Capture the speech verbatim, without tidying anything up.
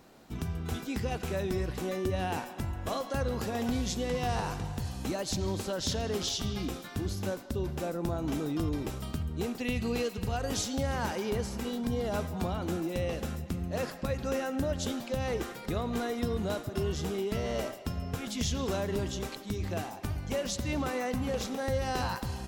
Пятихатка верхняя, полторуха нижняя. Я очнулся шарящий пустоту карманную. Интригует барышня, если не обманывает. Эх, пойду я ноченькой темною на прежнее. Причешу ларечек тихо, где ж ты, моя нежная?